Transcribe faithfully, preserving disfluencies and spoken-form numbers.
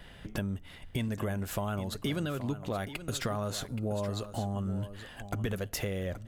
them in the grand finals, even though it looked like Australis was on a bit of a tear.